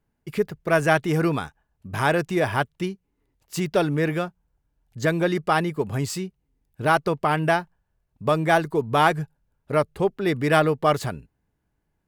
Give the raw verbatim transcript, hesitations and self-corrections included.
लिखित प्रजातिहरूमा भारतीय हात्ती, चितल मृग, जङ्गली पानीको भैँसी, रातो पान्डा, बङ्गालको बाघ र थोप्ले बिरालो पर्छन्।